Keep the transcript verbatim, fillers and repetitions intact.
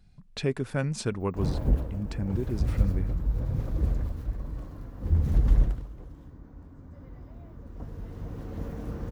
take offense at what was intended as a friendly help.